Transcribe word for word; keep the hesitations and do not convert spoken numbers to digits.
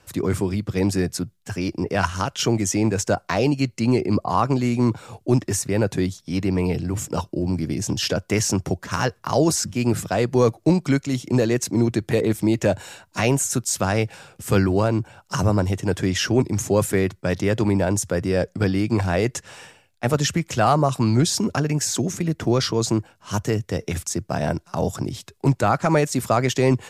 auf die Euphoriebremse zu treten. Er hat schon gesehen, dass da einige Dinge im Argen liegen und es wäre natürlich jede Menge Luft nach oben gewesen. Stattdessen Pokal aus gegen Freiburg, unglücklich in der letzten Minute per Elfmeter eins zu zwei verloren. Aber man hätte natürlich schon im Vorfeld bei der Dominanz, bei der Überlegenheit einfach das Spiel klar machen müssen. Allerdings so viele Torchancen hatte der F C Bayern auch nicht. Und da kann man jetzt die Frage stellen,